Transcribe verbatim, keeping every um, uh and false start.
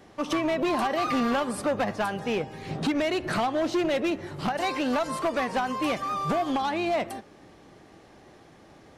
खामोशी में भी हर एक लफ्ज को पहचानती है, कि मेरी खामोशी में भी हर एक लफ्ज को पहचानती है। वो माही है